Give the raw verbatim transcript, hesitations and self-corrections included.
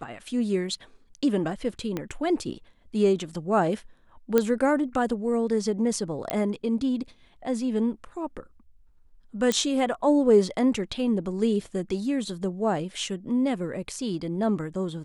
by a few years, even by fifteen or twenty, the age of the wife, was regarded by the world as admissible, and indeed as even proper. But she had always entertained the belief that the years of the wife should never exceed in number those of